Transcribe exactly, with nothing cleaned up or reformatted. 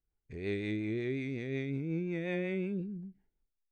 Hey, hey, hey, hey.